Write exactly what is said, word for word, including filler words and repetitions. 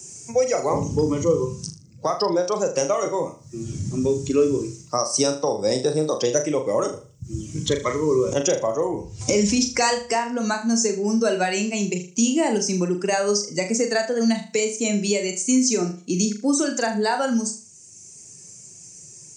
冇giờ quá bốn mét rồi quá trộn mét cho thể tén đó rồi cô anh bao kilo rồi à xiên tổ về cho thêm tổ treinta kilo peor rồi El fiscal Carlos Magno segundo Alvarenga investiga a los involucrados ya que se trata de una especie en vía de extinción y dispuso el traslado al museo